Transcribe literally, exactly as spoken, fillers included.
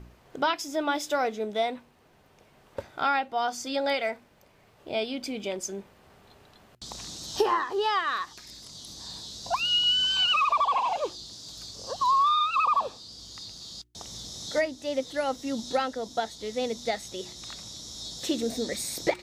The box is in my storage room then. Alright, boss. See you later. Yeah, you too, Jensen. Yeah, yeah! Great day to throw a few Bronco Busters, ain't it, Dusty? Teach them some respect.